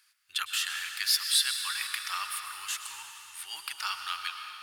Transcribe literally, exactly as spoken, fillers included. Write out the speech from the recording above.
جب شہر کے سب سے بڑے کتاب فروش کو وہ کتاب نہ مل